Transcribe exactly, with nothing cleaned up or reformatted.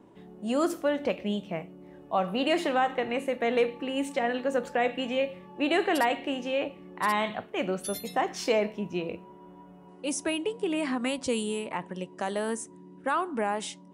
Useful technique है। और video शुरुआत करने से पहले प्लीज़ चैनल को सब्सक्राइब कीजिए, वीडियो को लाइक कीजिए एंड अपने दोस्तों के साथ शेयर कीजिए। इस पेंटिंग के लिए हमें चाहिए एक्रेलिक कलर्स, राउंड ब्रश,